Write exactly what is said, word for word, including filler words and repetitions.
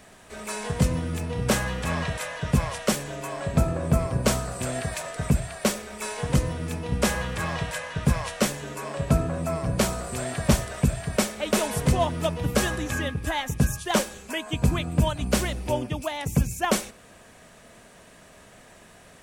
Hey yo, spark up the Phillies and pass the stout. Make it quick, money grip, roll your asses out.